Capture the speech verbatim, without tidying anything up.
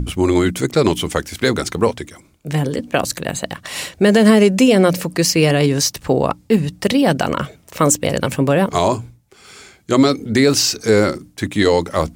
så småningom utveckla något som faktiskt blev ganska bra, tycker jag. Väldigt bra skulle jag säga. Men den här idén att fokusera just på utredarna fanns med redan från början. Ja, ja men dels eh, tycker jag att